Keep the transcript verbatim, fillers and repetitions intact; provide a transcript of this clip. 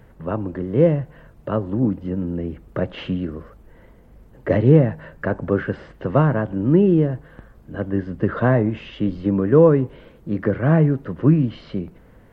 во мгле полуденной почил. Горе, как божества родные, над издыхающей землей играют выси.